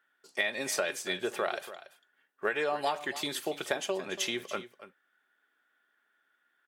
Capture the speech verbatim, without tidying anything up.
and insights needed to thrive. Ready to unlock your team's full potential and achieve un-